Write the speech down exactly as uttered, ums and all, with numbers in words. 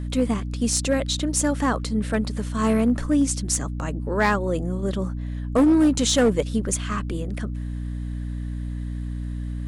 After that, he stretched himself out in front of the fire and pleased himself by growling a little, only to show that he was happy and comfortable.